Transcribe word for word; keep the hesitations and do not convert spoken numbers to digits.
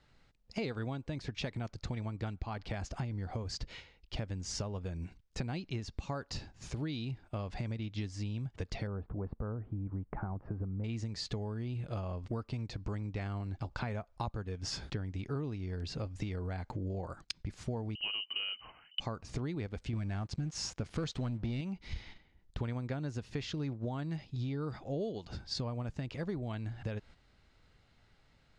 Hey everyone, thanks for checking out the twenty-one gun Podcast. I am your host, Kevin Sullivan. Tonight is part three of Hamidi Jazim, the terrorist whisperer. He recounts his amazing story of working to bring down Al-Qaeda operatives during the early years of the Iraq War. Before we part three, we have a few announcements. The first one being twenty-one gun is officially one year old. So I want to thank everyone that